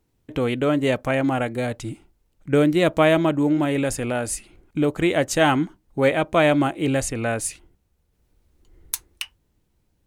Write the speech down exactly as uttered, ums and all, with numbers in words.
to idonj e apaya mar Agati. Donj e apaya maduong' ma Haile Selassie. Lokri acham, we apaya ma Haile Selassie.